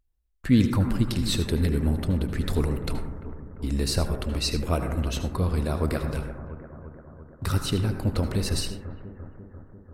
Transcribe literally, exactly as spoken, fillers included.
Puis il comprit qu'il se tenait le menton depuis trop longtemps. Il laissa retomber ses bras le long de son corps et la regarda. Graciella contemplait sa cible.